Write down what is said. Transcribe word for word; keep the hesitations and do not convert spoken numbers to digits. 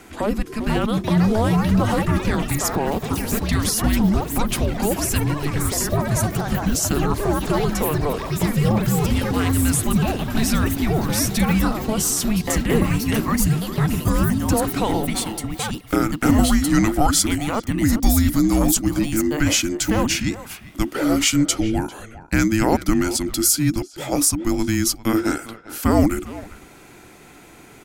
Private cabana online in the hydrotherapy spa. Visit your swing with virtual golf simulators. Or visit the fitness center for a Peloton run. Available via My M S Limited. Reserve your Studio Plus suite today at earn dot com. At Emory University, we believe in those with the ambition to achieve, the passion to learn, and the optimism to see the possibilities ahead. Founded